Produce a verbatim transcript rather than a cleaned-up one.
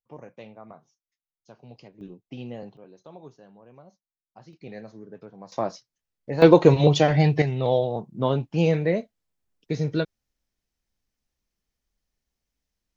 retenga más, o sea, como que aglutine dentro del estómago y se demore más, así tienden a subir de peso más fácil. Es algo que mucha gente no, no entiende, que simplemente